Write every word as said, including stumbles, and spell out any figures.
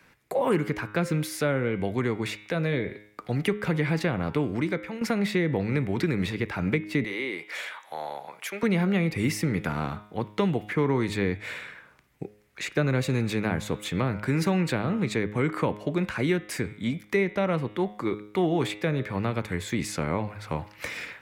꼭 이렇게 닭가슴살을 먹으려고 식단을 엄격하게 하지 않아도 우리가 평상시에 먹는 모든 음식에 단백질이 어, 충분히 함량이 돼 있습니다. 어떤 목표로 이제 식단을 하시는지는 알 수 없지만 근성장, 이제 벌크업 혹은 다이어트 이때에 따라서 또, 그, 또 식단이 변화가 될 수 있어요. 그래서